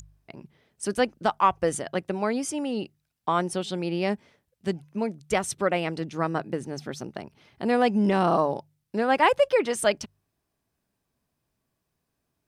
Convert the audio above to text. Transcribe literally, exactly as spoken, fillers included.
So it's like the opposite. Like the more you see me on social media, the more desperate I am to drum up business for something. And they're like, no. And they're like, I think you're just like... T-